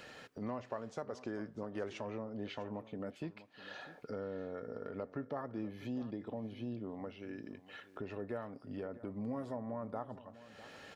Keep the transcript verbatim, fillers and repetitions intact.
Non, je parlais de ça parce qu'il y a le changement, les changements climatiques. Euh, la plupart des villes, des grandes villes où moi j'ai, que je regarde, il y a de moins en moins d'arbres.